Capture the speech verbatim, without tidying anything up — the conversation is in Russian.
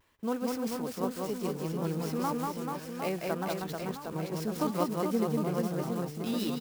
ноль восемьсот двадцать один ноль восемнадцать, это наш штат, ноль восемьсот двадцать один ноль восемнадцать. И